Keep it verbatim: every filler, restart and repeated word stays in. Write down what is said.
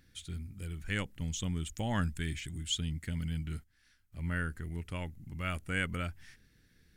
that have helped on some of this foreign fish that we've seen coming into America. We'll talk about that, but I